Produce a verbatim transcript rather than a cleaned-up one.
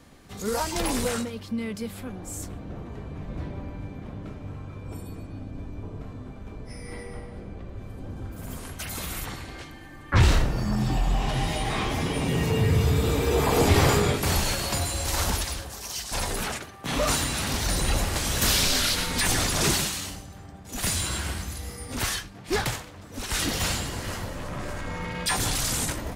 Running will make no difference.